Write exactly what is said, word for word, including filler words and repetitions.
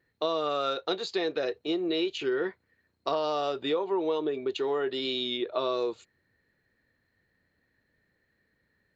uh, understand that in nature, uh, the overwhelming majority of